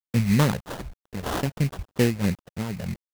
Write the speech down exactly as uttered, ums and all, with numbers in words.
In March, the second Syrian Ramadan